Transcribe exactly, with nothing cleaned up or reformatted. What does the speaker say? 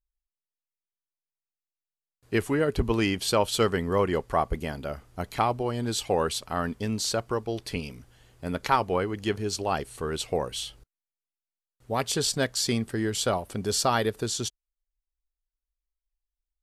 If we are to believe self-serving rodeo propaganda, a cowboy and his horse are an inseparable team, and the cowboy would give his life for his horse. Watch this next scene for yourself and decide if this is